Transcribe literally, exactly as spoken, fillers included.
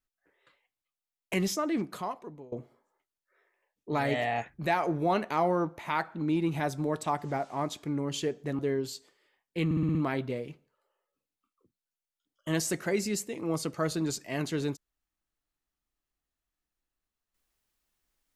And it's not even comparable. Like yeah. that one hour packed meeting has more talk about entrepreneurship than there's in my day. And it's the craziest thing once a person just answers into